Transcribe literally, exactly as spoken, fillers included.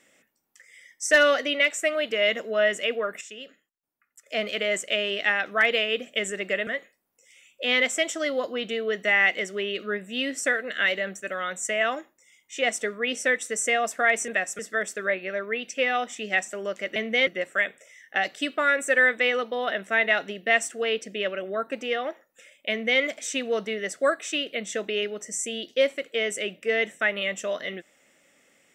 So the next thing we did was a worksheet, and it is a uh, Rite Aid, is it a good amendment? And essentially what we do with that is we review certain items that are on sale. She has to research the sales price investments versus the regular retail. She has to look at and then different uh, coupons that are available and find out the best way to be able to work a deal. And then she will do this worksheet and she'll be able to see if it is a good financial investment.